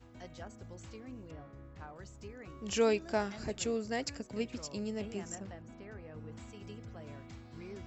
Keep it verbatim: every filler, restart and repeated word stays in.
джой к хочу узнать как выпить и не напиться.